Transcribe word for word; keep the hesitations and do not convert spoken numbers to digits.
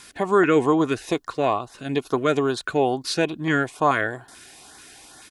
Cover it over with a thick cloth, and if the weather is cold, set it near a fire.